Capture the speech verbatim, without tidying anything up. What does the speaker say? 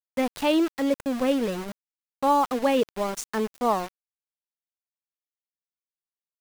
There came a little wailing, far away it was and far.